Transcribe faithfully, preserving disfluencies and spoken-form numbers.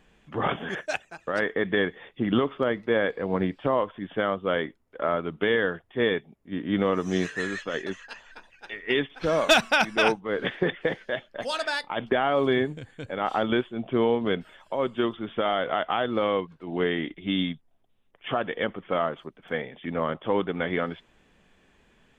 brother, right? And then he looks like that, and when he talks, he sounds like uh, the bear, Ted. You, you know what I mean? So it's like, it's it's tough, you know, but quarterback. I dial in, and I, I listen to him, and all jokes aside, I, I love the way he tried to empathize with the fans, you know, and told them that he understood